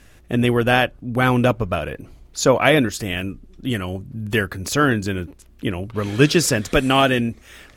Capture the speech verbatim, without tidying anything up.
and they were that wound up about it. So I understand, you know, their concerns in a, you know, religious sense, but not in